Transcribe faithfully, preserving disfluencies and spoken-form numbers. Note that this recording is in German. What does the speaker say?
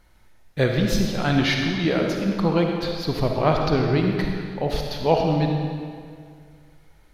Erwies sich eine Studie als inkorrekt, so verbrachte Rink oft Wochen mit